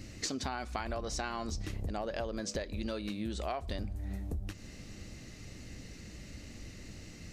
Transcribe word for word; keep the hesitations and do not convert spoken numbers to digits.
Take some time, find all the sounds and all the elements that you know you use often.